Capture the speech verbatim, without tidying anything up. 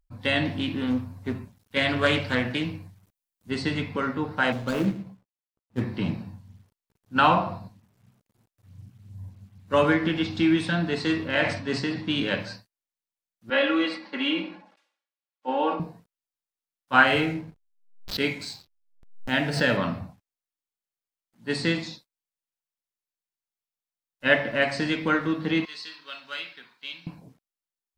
ten, ten by thirty. This is equal to five by fifteen. Now probability distribution, this is x, this is px. Value is three, four, five, six and seven. This is at x is equal to three, this is one by fifteen.